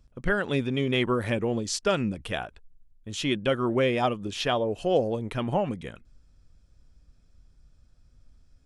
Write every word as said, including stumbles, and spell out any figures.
Apparently the new neighbor had only stunned the cat, and she had dug her way out of the shallow hole and come home again.